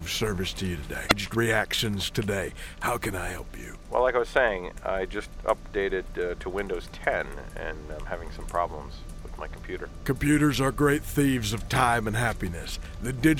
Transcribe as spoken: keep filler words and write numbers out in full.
service to you today? Reactions today. How can I help you? Well, like I was saying, I just updated uh, to Windows ten, and I'm having some problems with my computer. Computers are great thieves of time and happiness. The digital